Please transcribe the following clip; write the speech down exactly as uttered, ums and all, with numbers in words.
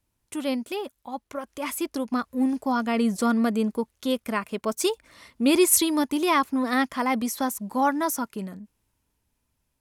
रेस्टुरेन्टले अप्रत्याशित रूपमा उनको अगाडि जन्मदिनको केक राखेपछि मेरी श्रीमतीले आफ्नो आँखालाई विश्वास गर्न सकिनन्।